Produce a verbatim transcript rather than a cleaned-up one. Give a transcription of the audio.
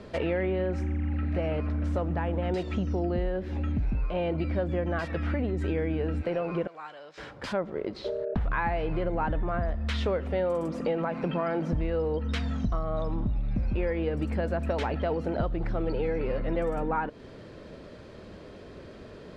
Areas that some dynamic people live, and because they're not the prettiest areas, they don't get a lot of coverage. I did a lot of my short films in like the Bronzeville um, area because I felt like that was an up-and-coming area, and there were a lot of